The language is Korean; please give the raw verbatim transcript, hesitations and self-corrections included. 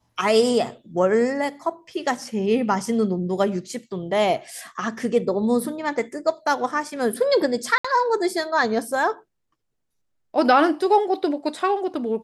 아예 원래 커피가 제일 맛있는 온도가 육십 도인데, 아, 그게 너무 손님한테 뜨겁다고 하시면, 손님 근데 차가운 거 드시는 거 아니었어요? 어, 나는 뜨거운 것도 먹고 차가운 것도 먹을